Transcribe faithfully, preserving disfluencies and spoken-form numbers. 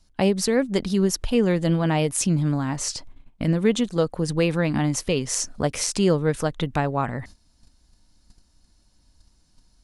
I observed that he was paler than when I had seen him last, and the rigid look was wavering on his face, like steel reflected by water.